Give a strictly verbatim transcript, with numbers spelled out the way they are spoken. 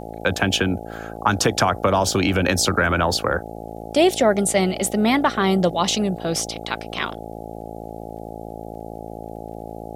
attention on TikTok, but also even Instagram and elsewhere. Dave Jorgensen is the man behind the Washington Post TikTok account.